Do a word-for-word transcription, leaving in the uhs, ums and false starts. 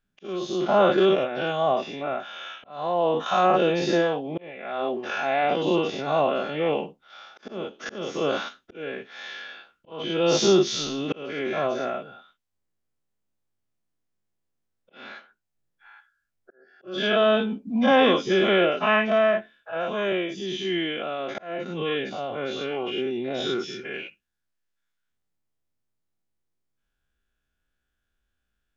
就是他的歌本身很好听嘛，然后他的一些舞美啊、舞台啊做的挺好的，很有特特色，对，我觉得是值得去看下的。我觉得应该有机会的，他应该还会继续呃开更多演唱会，所以我觉得应该是有机会的。